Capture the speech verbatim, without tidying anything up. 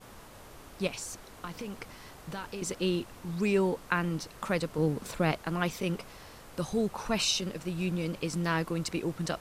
Yes, I think that is a real and credible threat, and I think the whole question of the union is now going to be opened up